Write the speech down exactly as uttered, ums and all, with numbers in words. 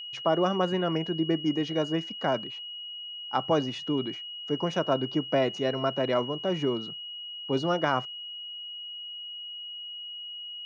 para o armazenamento de bebidas gaseificadas. Após estudos, foi constatado que o P E T era um material vantajoso, pois uma garrafa